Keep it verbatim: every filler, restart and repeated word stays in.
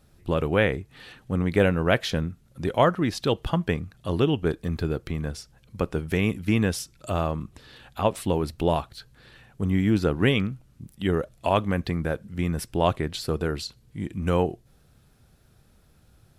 blood away. When we get an erection, the artery is still pumping a little bit into the penis, but the vein, venous um, outflow is blocked. When you use a ring, you're augmenting that venous blockage, so there's no